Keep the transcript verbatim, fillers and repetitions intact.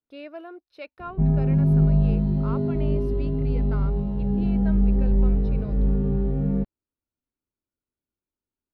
केवलं चेक्औट् करणसमये आपणे स्वीक्रियताम् इत्येतं विकल्पं चिनोतु।